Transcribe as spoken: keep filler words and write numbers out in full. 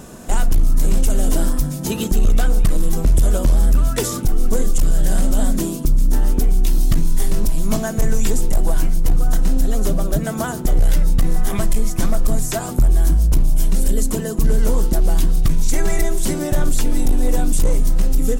Jiggy jiggy bang, girl, you know follow me. When you love me, I'm gonna melu use that one. I'm gonna bang na matala. I'm a kiss, I'm a consavana. So let's go le gulo lo taba. Shivirim shiviram shiviram shi. If it